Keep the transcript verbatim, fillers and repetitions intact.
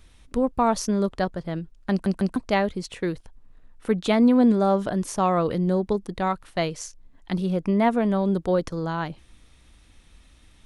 Poor parson looked up at him, and could not doubt his truth, for genuine love and sorrow ennobled the dark face, and he had never known the boy to lie.